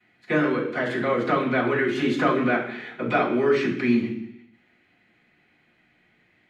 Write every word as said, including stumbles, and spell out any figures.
It's kind of what Pastor Dawn was talking about whenever she's talking about, about worshiping